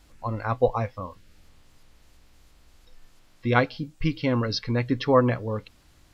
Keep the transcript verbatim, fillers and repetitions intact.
on an Apple iPhone. The I P camera is connected to our network